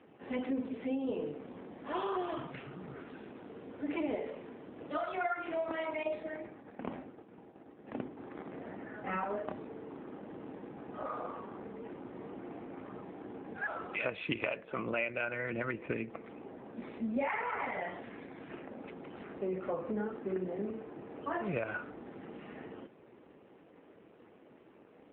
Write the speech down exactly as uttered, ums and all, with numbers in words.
That's insane. Oh, look at it. Don't you already know my neighbor? Alice. Yeah, she had some land on her and everything. Yes! And coconut, and then what? Yeah.